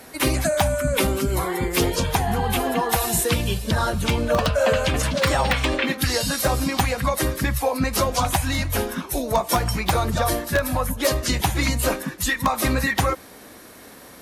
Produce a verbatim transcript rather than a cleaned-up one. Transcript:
No do no run, say it, nah do no hurt. Yo, me play this as me wake up before me go asleep. Who a fight with ganja, them must get defeat. Jit bag give me the purple.